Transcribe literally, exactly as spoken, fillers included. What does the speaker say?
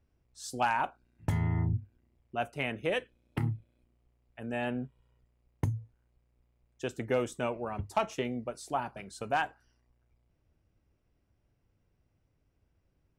slap, left hand hit, and then just a ghost note where I'm touching but slapping. So that